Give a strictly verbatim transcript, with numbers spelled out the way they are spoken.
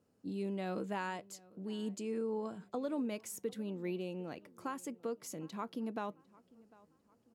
You know that we do a little mix between reading like classic books and talking about